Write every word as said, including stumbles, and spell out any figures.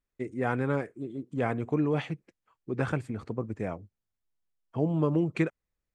يعني انا يعني كل واحد ودخل في الاختبار بتاعه. هم ممكن